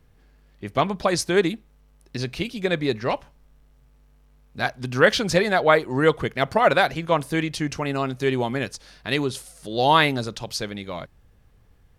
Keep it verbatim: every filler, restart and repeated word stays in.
If Bumper plays thirty, is Akiki going to be a drop? That the direction's heading that way real quick. Now, prior to that, he'd gone thirty-two, twenty-nine, and thirty-one minutes, and he was flying as a top seventy guy.